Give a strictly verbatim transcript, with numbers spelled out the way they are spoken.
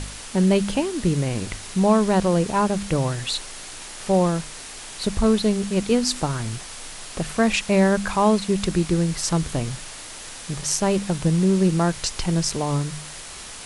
and they can be made more readily out of doors, for, supposing it is fine, the fresh air calls you to be doing something, and the sight of the newly marked tennis lawn,